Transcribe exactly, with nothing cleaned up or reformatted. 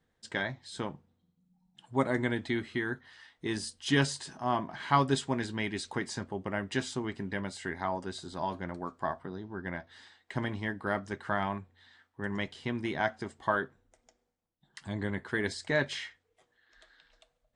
guy. So what I'm going to do here is just um, how this one is made is quite simple, but I'm just so we can demonstrate how this is all going to work properly. We're going to come in here, grab the crown. We're going to make him the active part. I'm going to create a sketch.